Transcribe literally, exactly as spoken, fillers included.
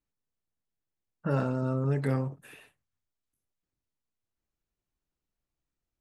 Ah, legal.